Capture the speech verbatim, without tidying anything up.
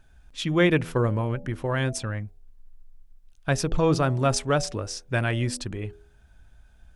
She waited for a moment before answering. I suppose I'm less restless than I used to be.